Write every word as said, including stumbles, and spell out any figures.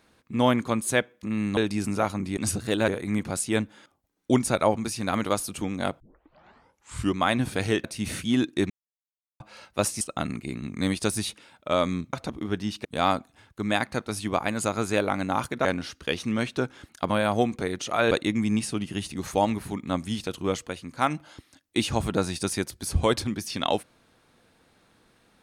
neuen Konzepten, all diesen Sachen, die in Israel irgendwie passieren. Und es hat auch ein bisschen damit was zu tun gehabt, für meine Verhältnisse viel im, was dies anging. Nämlich, dass ich ähm, habe, über die ich ja gemerkt habe, dass ich über eine Sache sehr lange nachgedacht gerne sprechen möchte, aber ja Homepage all irgendwie nicht so die richtige Form gefunden habe, wie ich darüber sprechen kann. Ich hoffe, dass ich das jetzt bis heute ein bisschen auf